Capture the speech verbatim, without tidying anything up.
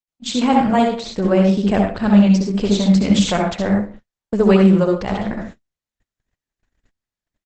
She hadn't liked the way he kept coming into the kitchen to instruct her, or the way he looked at her.